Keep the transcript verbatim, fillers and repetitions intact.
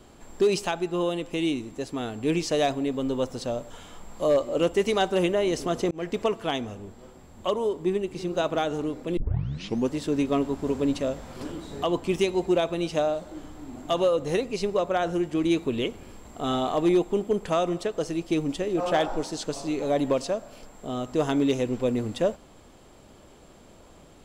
त्यो स्थापित भयो भने फेरि त्यसमा ढिडी सजाय हुने बन्दोबस्त छ र त्यति मात्र हैन यसमा चाहिँ मल्टिपल क्राइमहरु अरु विभिन्न किसिमका अपराधहरु पनि सम्पत्ति शोधीकरणको कुरो पनि छ अब कृत्यको कुरा पनि छ अब धेरै किसिमको अपराधहरु जोडिएकोले अब यो कुन कुन ठहर हुन्छ कसरी के हुन्छ यो ट्रायल प्रोसेस कसरी अगाडि बढ्छ त्यो हामीले हेर्नुपर्ने हुन्छ।